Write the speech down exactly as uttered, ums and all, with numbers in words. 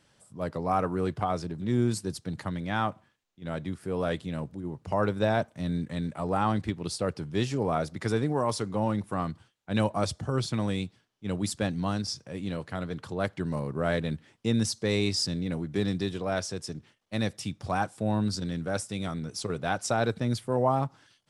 like a lot of really positive news that's been coming out. You know, I do feel like, you know, we were part of that, and, and allowing people to start to visualize, because I think we're also going from, I know us personally, you know, we spent months, you know, kind of in collector mode, right? And in the space, and, you know, we've been in digital assets and N F T platforms and investing on the sort of that side of things for a while.